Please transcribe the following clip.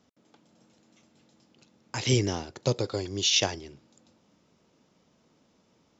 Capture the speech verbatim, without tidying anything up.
афина кто такой мещанин